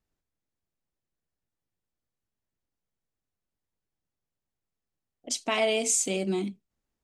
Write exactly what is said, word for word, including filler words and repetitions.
Espairecer, né?